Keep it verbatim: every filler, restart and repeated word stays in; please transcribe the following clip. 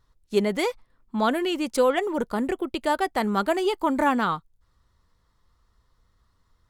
என்னது, மனுநீதி சோழன் ஒரு கன்றுக்குட்டிக்காக தன் மகனையே கொன்றானா?